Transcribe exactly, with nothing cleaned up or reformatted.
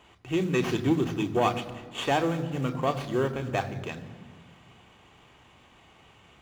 Him they sedulously watched, shadowing him across Europe and back again.